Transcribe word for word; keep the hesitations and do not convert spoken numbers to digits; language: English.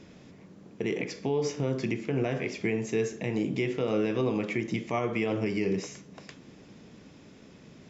but it exposed her to different life experiences and it gave her a level of maturity far beyond her years.